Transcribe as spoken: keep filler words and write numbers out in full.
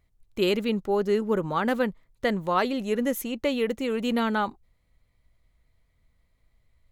தேர்வின் போது ஒரு மாணவன் தன் வாயில் இருந்து சீட்டை எடுத்து எழுதினானாம்.